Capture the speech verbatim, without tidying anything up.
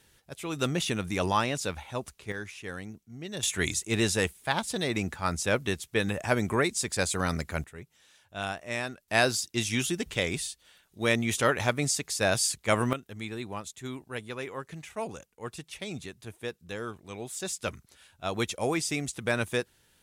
That's really the mission of the Alliance of Healthcare Sharing Ministries. It is a fascinating concept. It's been having great success around the country. Uh, and as is usually the case, when you start having success, government immediately wants to regulate or control it or to change it to fit their little system, uh, which always seems to benefit